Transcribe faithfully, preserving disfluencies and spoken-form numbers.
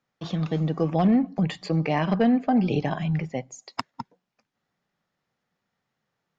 Eichenrinde gewonnen und zum Gerben von Leder eingesetzt.